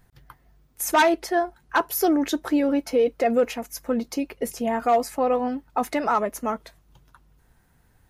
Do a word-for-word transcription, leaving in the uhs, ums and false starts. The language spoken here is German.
Zweite absolute Priorität der Wirtschaftspolitik ist die Herausforderung auf dem Arbeitsmarkt.